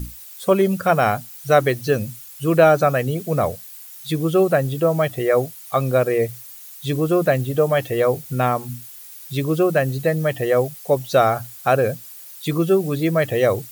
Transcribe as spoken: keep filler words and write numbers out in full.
सलीम खानआ जावेदजों जुदा जानायनि उनाव जिगुजौ दाइनजिद' मायथाइयाव अंगारे, जिगुजौ दाइनजिद' मायथाइयाव नाम, जिगुजौ दाइनजिदाइन मायथाइयाव कब्जा आरो जिगुजौ गुजि मायथाइयाव